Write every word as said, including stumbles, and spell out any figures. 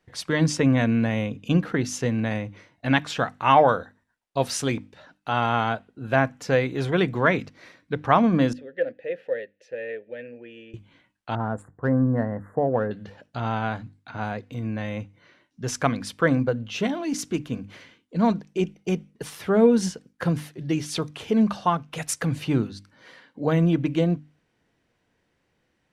experiencing an uh, increase in uh, an extra hour of sleep. Uh, that uh, is really great. The problem is we're going to pay for it uh, when we uh, spring uh, forward uh, uh, in uh, this coming spring. But generally speaking, you know, it it throws conf the circadian clock gets confused when you begin